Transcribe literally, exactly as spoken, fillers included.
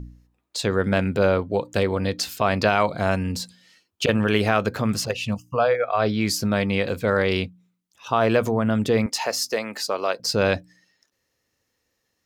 to remember what they wanted to find out and generally how the conversation will flow. I use them only at a very high level when I'm doing testing because I like to